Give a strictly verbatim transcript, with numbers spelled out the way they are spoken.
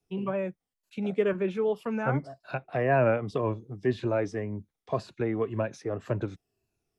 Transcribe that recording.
by a, can you get a visual from that? Um, I am. I'm sort of visualizing possibly what you might see on front of